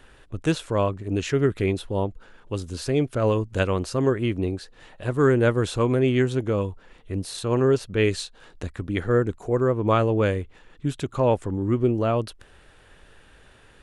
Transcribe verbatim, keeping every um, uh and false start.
But this frog in the sugar-cane swamp was the same fellow that on summer evenings, ever and ever so many years ago, in sonorous bass that could be heard a quarter of a mile away, used to call from Reuben Loud's